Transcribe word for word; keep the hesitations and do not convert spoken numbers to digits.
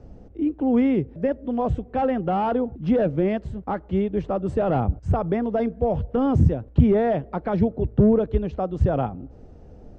incluir dentro do nosso calendário de eventos aqui do estado do Ceará, sabendo da importância que é a cajucultura aqui no estado do Ceará.